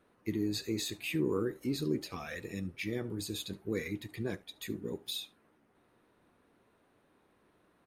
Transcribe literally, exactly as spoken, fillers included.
It is a secure, easily tied, and jam-resistant way to connect two ropes.